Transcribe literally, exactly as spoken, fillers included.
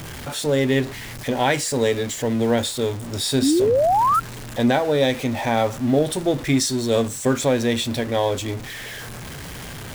encapsulated and isolated from the rest of the system. And that way I can have multiple pieces of virtualization technology